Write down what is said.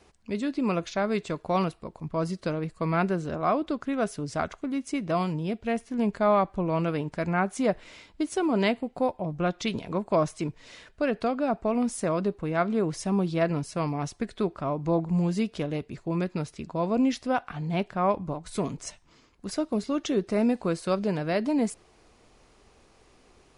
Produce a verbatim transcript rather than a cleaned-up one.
Međutim, olakšavajuća okolnost po kompozitora ovih komada za lautu krila se u začkoljici da on nije predstavljen kao Apolonova inkarnacija, već samo neko ko oblači njegov kostim. Pored toga, Apolon se ovde pojavljuje u samo jednom svom aspektu, kao bog muzike, lepih umetnosti i govorništva, a ne kao bog sunca. U svakom slučaju, teme koje su ovde navedene